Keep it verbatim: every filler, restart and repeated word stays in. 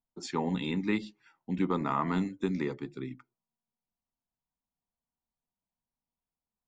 Version ähnlich und übernahmen den Lehrbetrieb.